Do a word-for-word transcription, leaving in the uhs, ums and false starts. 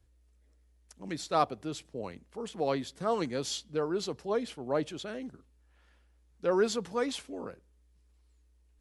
Let me stop at this point. First of all, he's telling us there is a place for righteous anger. There is a place for it.